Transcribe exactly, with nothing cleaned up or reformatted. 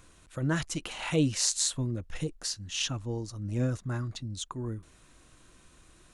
Frenetic haste swung the picks and shovels, and the earth mountains grew.